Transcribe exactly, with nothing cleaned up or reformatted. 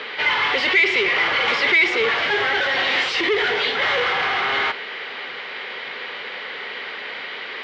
Mister Piercy. Mister Piercy.